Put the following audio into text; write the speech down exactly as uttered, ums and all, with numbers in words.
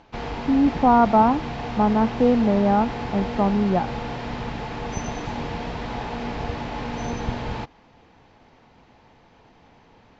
Tee Tua Ba, Manasseh Meyer and Sonny Yap.